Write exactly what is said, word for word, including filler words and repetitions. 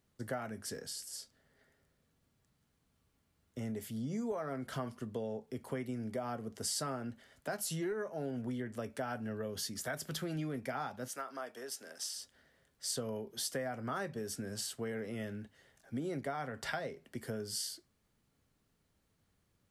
God exists. And if you are uncomfortable equating God with the sun, that's your own weird, like, God neuroses. That's between you and God. That's not my business. So stay out of my business, wherein me and God are tight, because